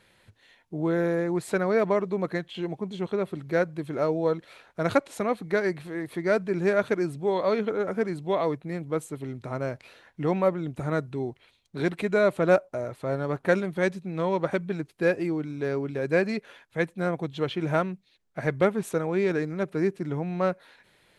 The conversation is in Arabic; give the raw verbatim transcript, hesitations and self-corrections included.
و- والثانويه برضو ما كانتش ما كنتش واخدها في الجد في الاول. انا خدت الثانويه في الجد في جد اللي هي اخر اسبوع او اخر اسبوع او اتنين بس في الامتحانات، اللي هم قبل الامتحانات دول. غير كده فلا. فانا بتكلم في حته ان هو بحب الابتدائي وال- والاعدادي، في حته ان انا ما كنتش بشيل هم. احبها في الثانويه لان انا ابتديت اللي هم